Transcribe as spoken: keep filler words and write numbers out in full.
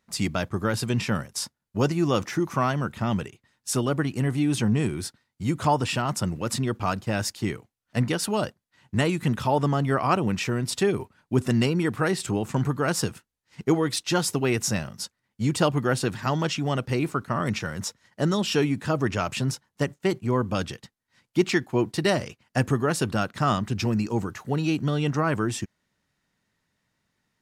To you by Progressive Insurance. Whether you love true crime or comedy, celebrity interviews or news, you call the shots on what's in your podcast queue. And guess what? Now you can call them on your auto insurance too with the Name Your Price tool from Progressive. It works just the way it sounds. You tell Progressive how much you want to pay for car insurance, and they'll show you coverage options that fit your budget. Get your quote today at Progressive dot com to join the over twenty-eight million drivers who